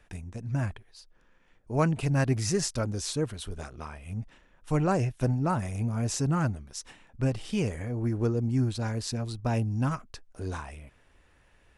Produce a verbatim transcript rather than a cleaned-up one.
thing that matters. One cannot exist on the surface without lying, for life and lying are synonymous, but here we will amuse ourselves by not lying.